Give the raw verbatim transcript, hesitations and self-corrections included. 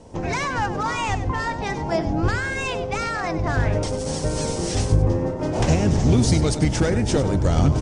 Loverboy approaches with my Valentine. And Lucy must be traded, Charlie Brown.